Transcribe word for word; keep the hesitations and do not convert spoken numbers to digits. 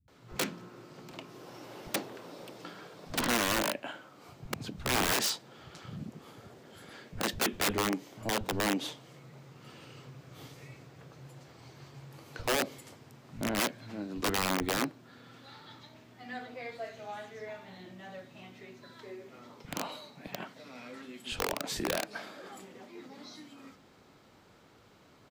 Alright, it's pretty nice. Nice big bedroom. I like the rooms. Cool. Alright, there's the living room again. And over here is like the laundry room and another pantry for food. Oh, yeah. Just want to see that.